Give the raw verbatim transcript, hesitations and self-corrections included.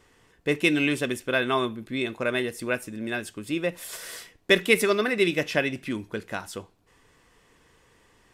Perché non le usa per esplorare nuove P V P? Ancora meglio assicurarsi di terminali esclusive. Perché secondo me ne devi cacciare di più in quel caso.